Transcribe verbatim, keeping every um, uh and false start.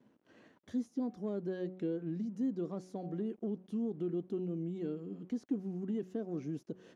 Christian Troadec, euh, l'idée de rassembler autour de l'autonomie, euh, qu'est-ce que vous vouliez faire au juste?